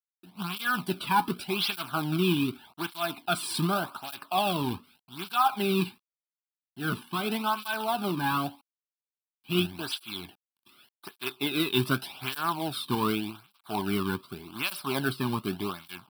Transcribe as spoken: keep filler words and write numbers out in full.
weird decapitation of her knee with, like, a smirk, like, oh, you got me. You're fighting on my level now. Hate this feud. It, it, it's a terrible story for Rhea Ripley. Yes, we understand what they're doing. They're,